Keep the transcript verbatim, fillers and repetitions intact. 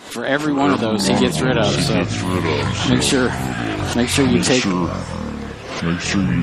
For every one of those he gets rid of, so make sure, make sure you take. Make sure you